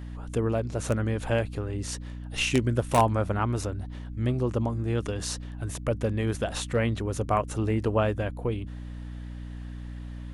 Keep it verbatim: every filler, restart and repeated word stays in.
the relentless enemy of Hercules, assuming the form of an Amazon, mingled among the others and spread the news that a stranger was about to lead away their queen.